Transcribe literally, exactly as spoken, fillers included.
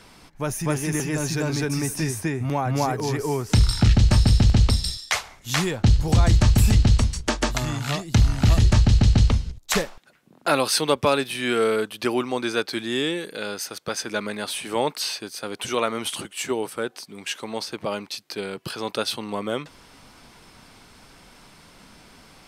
Voici, Voici les récits d'un jeune métissé, moi, moi J-Os. Yeah, pour Haïti. Uh-huh. Yeah. Alors, si on doit parler du, euh, du déroulement des ateliers, euh, ça se passait de la manière suivante. Ça avait toujours la même structure, au fait. Donc, je commençais par une petite euh, présentation de moi-même.